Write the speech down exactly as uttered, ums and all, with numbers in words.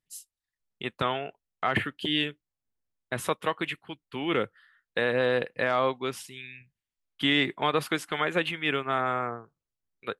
Então, acho que essa troca de cultura é, é algo assim que uma das coisas que eu mais admiro na, na-